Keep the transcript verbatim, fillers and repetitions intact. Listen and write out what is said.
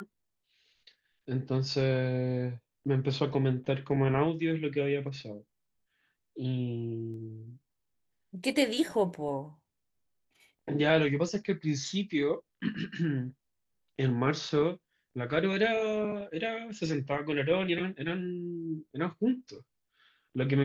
Entonces me empezó a comentar como en audios lo que había pasado. Y ¿Qué te dijo, po? ya, lo que pasa es que al principio, en marzo, la Caro era, era, se sentaba con Aarón y eran, eran, eran juntos. Lo que me